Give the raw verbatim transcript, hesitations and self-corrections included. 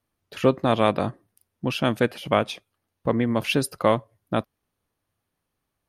Trudna rada. Muszę wytrwać, pomimo wszystko, na